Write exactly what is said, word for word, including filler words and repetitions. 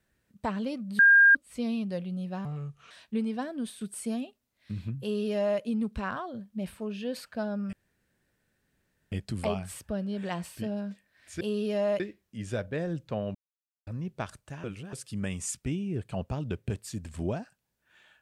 parler du soutien de l'univers. Mm. L'univers nous soutient mm-hmm. et euh, il nous parle, mais il faut juste comme être, être disponible à ça. Puis, et euh, Isabelle, ton dernier partage, ce qui m'inspire quand on parle de petite voix,